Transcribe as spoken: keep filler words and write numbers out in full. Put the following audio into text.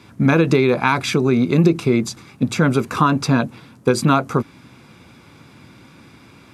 metadata actually indicates in terms of content that's not provided.